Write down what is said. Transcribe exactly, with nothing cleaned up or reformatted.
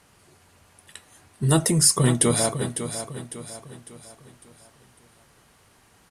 Nothing's going to happen.